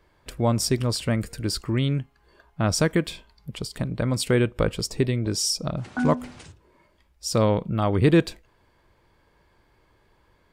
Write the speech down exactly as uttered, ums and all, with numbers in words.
one signal strength to this green uh, circuit. I just can demonstrate it by just hitting this uh, block. So now we hit it.